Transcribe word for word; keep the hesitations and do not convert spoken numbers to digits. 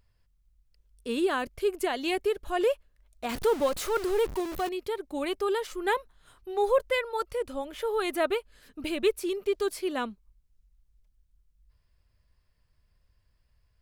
এই আর্থিক জালিয়াতির ফলে এত বছর ধরে কোম্পানিটার গড়ে তোলা সুনাম মুহূর্তের মধ্যে ধ্বংস হয়ে যাবে ভেবে চিন্তিত ছিলাম।